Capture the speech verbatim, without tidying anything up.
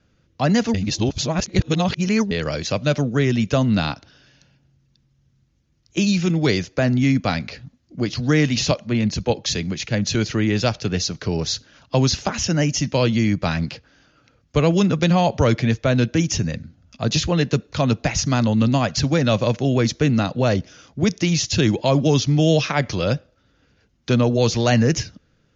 I never used binocular heroes. I've never really done that. Even with Ben Eubank, which really sucked me into boxing, which came two or three years after this, of course. I was fascinated by Eubank, but I wouldn't have been heartbroken if Ben had beaten him. I just wanted the kind of best man on the night to win. I've, I've always been that way. With these two, I was more Hagler than I was Leonard.